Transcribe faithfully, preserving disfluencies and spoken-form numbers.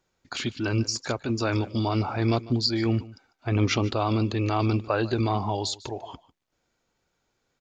Siegfried Lenz gab in seinem Roman "Heimatmuseum" einem Gendarmen den Namen Waldemar Hausbruch.